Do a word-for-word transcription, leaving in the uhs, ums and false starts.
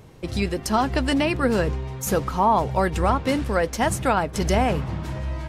Make you the talk of the neighborhood, so call or drop in for a test drive today.